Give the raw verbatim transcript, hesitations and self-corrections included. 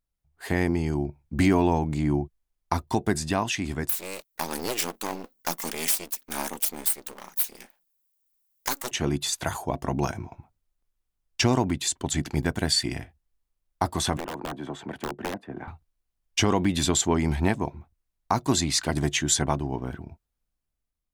chémiu, biológiu a kopec ďalších vecí, ale nič o tom, ako riešiť náročné situácie. Ako čeliť strachu a problémom. Čo robiť s pocitmi depresie? Ako sa vyrovnať so smrťou priateľa? Čo robiť so svojím hnevom? Ako získať väčšiu sebadôveru?